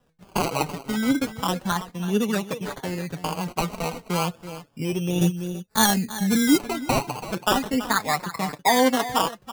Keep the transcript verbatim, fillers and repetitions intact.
If you're new to this podcast, you're new to Real Fitness Creators, the following podcast girl, new to me, um, the new thing is I say fat loss across all of our